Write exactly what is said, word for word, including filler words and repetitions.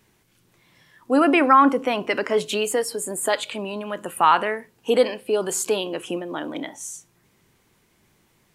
We would be wrong to think that because Jesus was in such communion with the Father, he didn't feel the sting of human loneliness.